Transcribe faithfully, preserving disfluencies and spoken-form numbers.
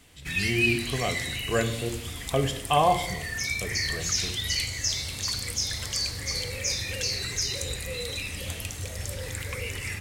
Newly promoted Brentford host Arsenal at Brentford.